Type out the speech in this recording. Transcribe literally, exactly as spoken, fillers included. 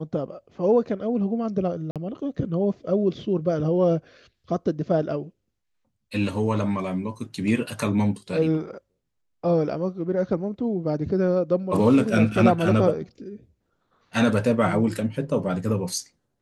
وانت بقى فهو كان اول هجوم عند الع- العمالقه، كان هو في اول سور بقى اللي هو خط الدفاع الاول. اللي هو لما العملاق الكبير اكل مامته تقريبا. ال- اه العمالقه الكبيره اكل مامته، وبعد كده دمر فبقول السور، لك وبعد انا كده انا انا العمالقه ب... اكت- انا بتابع مم. اول كام حته وبعد كده بفصل.